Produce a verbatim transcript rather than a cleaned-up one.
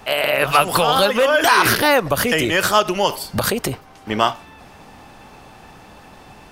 אה, מה קורה מנחם? בכיתי. עיניך אדומות. בכיתי. ממה?